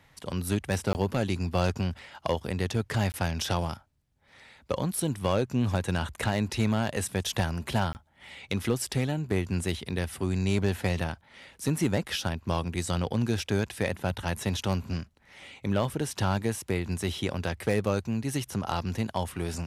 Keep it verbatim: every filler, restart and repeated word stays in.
und Südwesteuropa liegen Wolken, auch in der Türkei fallen Schauer. Bei uns sind Wolken heute Nacht kein Thema, es wird sternklar. In Flusstälern bilden sich in der Früh Nebelfelder. Sind sie weg, scheint morgen die Sonne ungestört für etwa dreizehn Stunden. Im Laufe des Tages bilden sich hier und da Quellwolken, die sich zum Abend hin auflösen.